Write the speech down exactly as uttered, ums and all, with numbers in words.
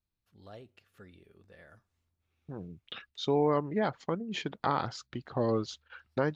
like for you there? Hmm. So, um, yeah, funny you should ask because Nigeria